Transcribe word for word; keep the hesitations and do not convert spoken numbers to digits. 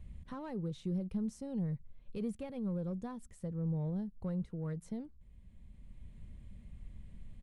"How I wish you had come sooner. It is getting a little dusk," said Romola, going towards him.